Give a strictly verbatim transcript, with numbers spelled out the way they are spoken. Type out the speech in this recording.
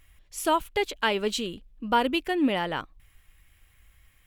सॉफ्टटचऐवजी barbican मिळाला.